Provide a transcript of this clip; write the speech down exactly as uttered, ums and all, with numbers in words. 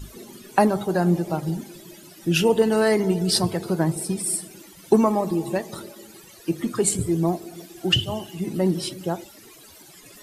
à Notre-Dame de Paris, le jour de Noël mille huit cent quatre-vingt-six, au moment des vêpres, et plus précisément au chant du Magnificat.